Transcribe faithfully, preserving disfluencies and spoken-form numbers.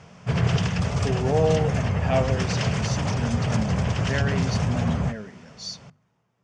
The role and powers of the superintendent varies among areas.